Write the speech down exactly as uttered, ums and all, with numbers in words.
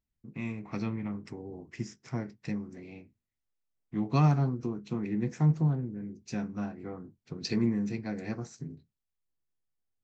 과정이랑 또 비슷하기 때문에 요가랑도 좀 일맥상통하는 면이 있지 않나 이런 좀 재밌는 생각을 해봤습니다.